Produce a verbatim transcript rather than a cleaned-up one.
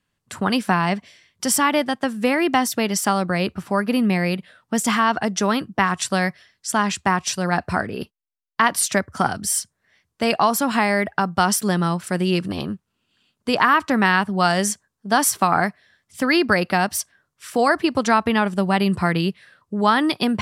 twenty-five, decided that the very best way to celebrate before getting married was to have a joint bachelor slash bachelorette party at strip clubs. They also hired a bus limo for the evening. The aftermath was, thus far, three breakups, four people dropping out of the wedding party, one